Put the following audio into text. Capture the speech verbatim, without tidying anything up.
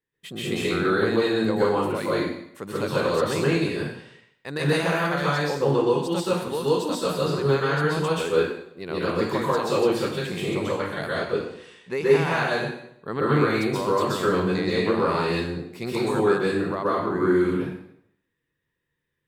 chamber and then go on to fight for the title at WrestleMania. And they, and they had advertised all the local stuff. The local stuff doesn't really matter as much, but, you know, you know like the card's always subject to change, all that kind of crap. But they, they had Roman Reigns, Braun Strowman, Daniel Bryan, King, King Corbin, Robert Roode,